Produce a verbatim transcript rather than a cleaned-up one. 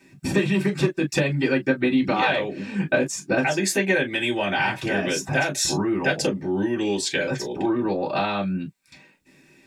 They didn't even get the ten, like the mini buy. Yeah, that's that's. At least they get a mini one after, yes, but that's, that's brutal. That's a brutal schedule. That's brutal. Um,